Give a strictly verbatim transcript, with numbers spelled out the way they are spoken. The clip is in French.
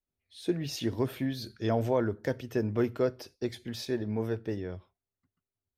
Celui-ci refuse et envoie le capitaine Boycott expulser les mauvais payeurs.